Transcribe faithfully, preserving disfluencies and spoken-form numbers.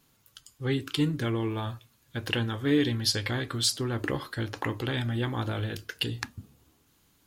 Võid kindel olla, et renoveerimise käigus tuleb rohkelt probleeme jamadaltki.